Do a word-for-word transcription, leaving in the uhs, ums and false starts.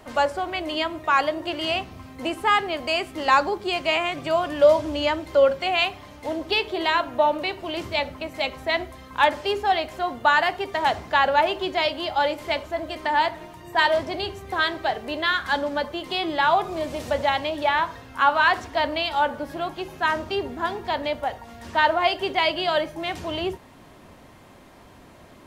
बसों में नियम पालन के लिए दिशा निर्देश लागू किए गए हैं। जो लोग नियम तोड़ते हैं उनके खिलाफ बॉम्बे पुलिस एक्ट के सेक्शन अड़तीस और एक सौ बारह के तहत कार्रवाई की जाएगी और इस सेक्शन के तहत सार्वजनिक स्थान पर बिना अनुमति के लाउड म्यूजिक बजाने या आवाज करने और दूसरों की शांति भंग करने पर कार्रवाई की जाएगी और इसमें पुलिस